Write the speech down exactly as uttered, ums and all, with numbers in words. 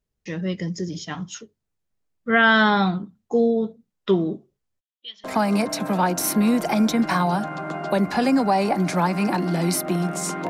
学会跟自己相处，让孤独 Deploying it to provide smooth engine power when pulling away and driving at low speeds.